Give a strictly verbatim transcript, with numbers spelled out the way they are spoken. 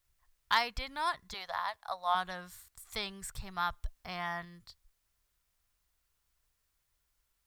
I did not do that. A lot of things came up and